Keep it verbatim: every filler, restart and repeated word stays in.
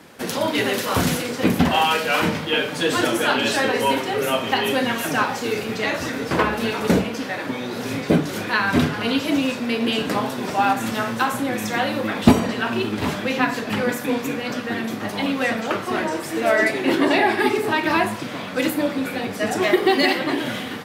I told you they've got symptoms. Oh, okay. Yeah, just once you start to show those symptoms, that's when they'll start to inject um, you with antivenom. Um, and you can need multiple vials. Now, us in Australia, we're actually really lucky. We have the purest forms of antivenom anywhere in the world. Sorry. Hi guys. We're just milking snakes. That's okay.